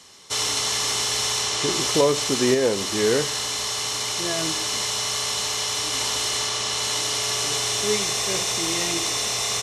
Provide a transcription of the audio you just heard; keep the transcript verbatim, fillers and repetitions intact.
Getting close to the end here. Yeah. three fifty-eight.